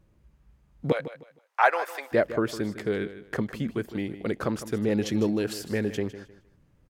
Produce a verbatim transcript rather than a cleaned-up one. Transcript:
But I don't think that person could compete with me when it comes to managing the lifts, managing